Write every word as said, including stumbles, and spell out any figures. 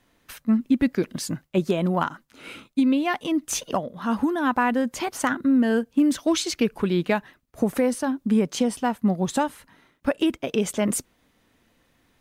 i begyndelsen af januar. I mere end ti år har hun arbejdet tæt sammen med hendes russiske kollega, professor Vyacheslav Morozov, på et af Estlands